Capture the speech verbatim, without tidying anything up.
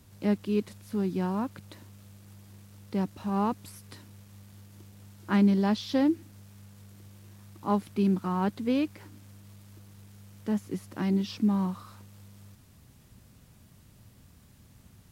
Er geht zur Jagd. Der Papst. Eine Lasche. Auf dem Radweg. Das ist eine Schmach.